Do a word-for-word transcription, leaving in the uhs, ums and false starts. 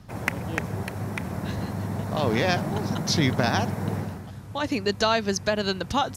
Oh yeah, it wasn't too bad. Well, I think the diver's better than the putt.